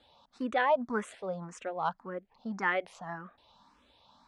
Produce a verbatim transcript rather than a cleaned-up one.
He died blissfully, Mister Lockwood, he died so.